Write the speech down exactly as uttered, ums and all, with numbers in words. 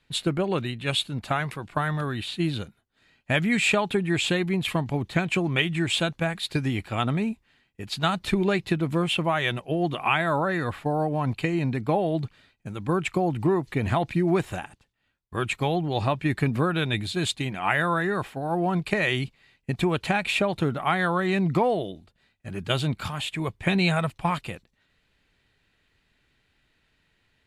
stability just in time for primary season. Have you sheltered your savings from potential major setbacks to the economy? It's not too late to diversify an old I R A or four oh one k into gold, and the Birch Gold Group can help you with that. Birch Gold will help you convert an existing I R A or four oh one k into a tax-sheltered I R A in gold, and it doesn't cost you a penny out of pocket.